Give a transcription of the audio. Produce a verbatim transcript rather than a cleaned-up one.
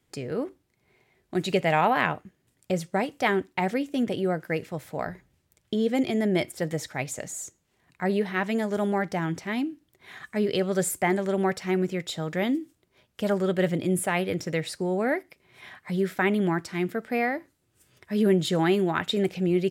do, once you get that all out, is write down everything that you are grateful for, even in the midst of this crisis. Are you having a little more downtime? Are you able to spend a little more time with your children? Get a little bit of an insight into their schoolwork? Are you finding more time for prayer? Are you enjoying watching the community